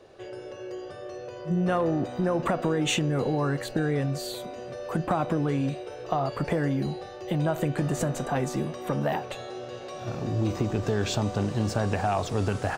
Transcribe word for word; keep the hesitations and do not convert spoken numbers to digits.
no no preparation or, or experience could properly uh, prepare you, and nothing could desensitize you from that. Uh, we think that there's something inside the house, or that the